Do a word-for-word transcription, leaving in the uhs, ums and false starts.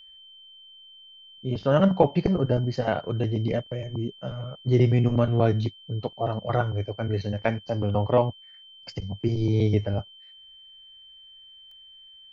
Iya, soalnya kan kopi kan udah bisa udah jadi apa ya di- eh, jadi minuman wajib untuk orang-orang gitu kan biasanya kan sambil nongkrong pasti kopi gitu loh.